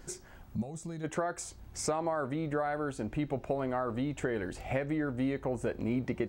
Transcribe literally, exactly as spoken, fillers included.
Mostly to trucks, some R V drivers and people pulling R V trailers, heavier vehicles that need to get